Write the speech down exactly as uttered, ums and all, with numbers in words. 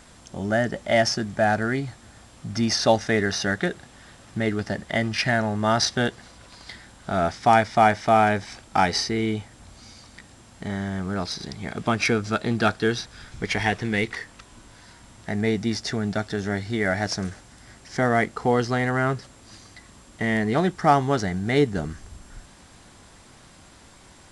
a lead-acid battery desulfator circuit made with an N-channel MOSFET, uh, five five five I C, and what else is in here? A bunch of uh, inductors, which I had to make. I made these two inductors right here. I had some ferrite cores laying around, and the only problem was I made them